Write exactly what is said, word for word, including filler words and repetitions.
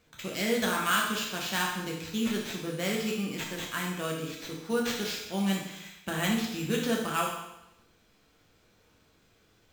aktuell dramatisch verschärfende Krise zu bewältigen, ist es eindeutig zu kurz gesprungen. Brennt die Hütte, braucht